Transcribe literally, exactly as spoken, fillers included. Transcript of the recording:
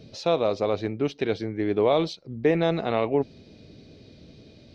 adreçades a les indústries individuals vénen en algun